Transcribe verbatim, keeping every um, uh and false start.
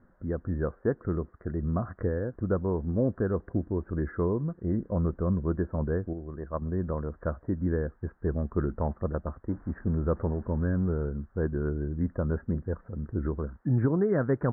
Il y a plusieurs siècles, lorsque les marquaires, tout d'abord, montaient leurs troupeaux sur les chaumes et, en automne, redescendaient pour les ramener dans leurs quartiers d'hiver. Espérons que le temps sera de la partie, puisque nous attendons quand même euh, près de huit à neuf mille personnes ce jour-là. Une journée avec un